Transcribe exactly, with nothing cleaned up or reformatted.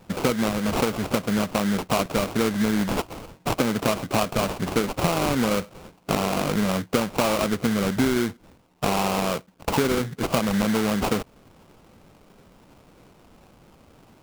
plug my, my social something up on this Pod Talk. For those of you who stumbled across the Pod Talk for the first time, or uh, you know, don't follow everything that I do, uh, Twitter is probably my number one social